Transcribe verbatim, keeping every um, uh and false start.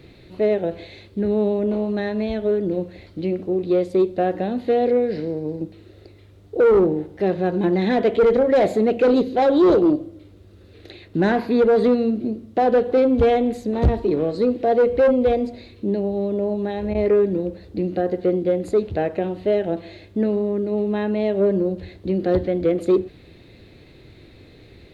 Faire non, non, ma mère, non, d'une coulière, c'est pas qu'un faire jour. Oh, cavamana, che le trollesse, mais qu'elle y faillit. Ma fille was une pas de pendence, ma fille was une pas de pendence. Non, non, ma mère, non, d'une pas de pendence, c'est pas qu'un faire. Non, non, ma mère, non, d'une pas de pendence, c'est